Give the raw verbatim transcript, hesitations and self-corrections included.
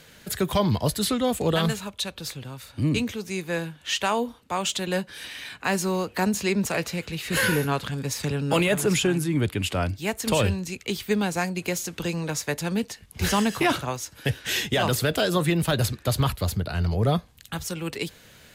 Jetzt gekommen? Aus Düsseldorf oder? Landeshauptstadt Düsseldorf. Hm. Inklusive Stau, Baustelle. Also ganz lebensalltäglich für viele Nordrhein-Westfälen. Und, und jetzt im schönen Siegen-Wittgenstein. Jetzt im Toll. schönen Siegen. Ich will mal sagen, die Gäste bringen das Wetter mit. Die Sonne kommt ja. raus. Ja, so. Das Wetter ist auf jeden Fall, das, das macht was mit einem, oder? Absolut. Ich